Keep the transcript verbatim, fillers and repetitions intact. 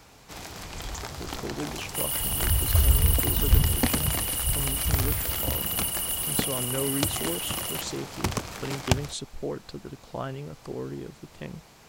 Folded destruction. And so on no resource for safety, but in giving support to the declining authority of the king.